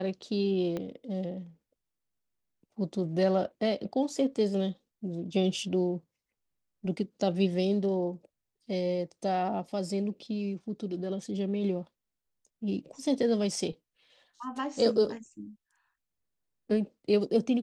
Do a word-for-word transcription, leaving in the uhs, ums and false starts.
que é, o futuro dela é, com certeza, né? Diante do, do que tu tá vivendo, é, tá fazendo que o futuro dela seja melhor. E com certeza vai ser. Ah, vai Eu, sim, eu, vai sim. eu, eu, eu tenho